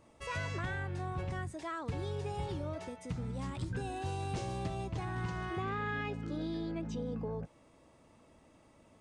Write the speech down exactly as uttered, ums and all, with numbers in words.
様の数が多いでよってつぶやいてた大好きなちご